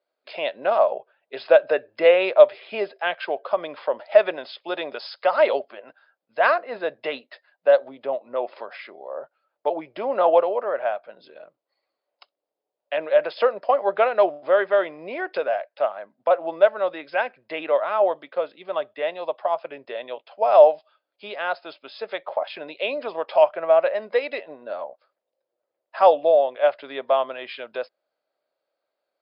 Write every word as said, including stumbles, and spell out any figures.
can't know is that the day of his actual coming from heaven and splitting the sky open, that is a date that we don't know for sure, but we do know what order it happens in. And at a certain point, we're going to know very, very near to that time, but we'll never know the exact date or hour, because even like Daniel the prophet in Daniel twelve, he asked a specific question, and the angels were talking about it, and they didn't know how long after the abomination of death